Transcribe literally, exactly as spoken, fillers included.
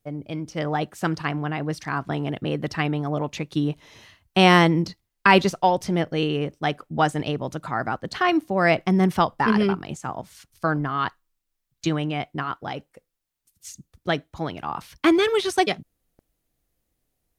and into like sometime when I was traveling, and it made the timing a little tricky. And I just ultimately like wasn't able to carve out the time for it, and then felt bad mm-hmm. about myself for not doing it, not like like pulling it off. And then was just like, yeah.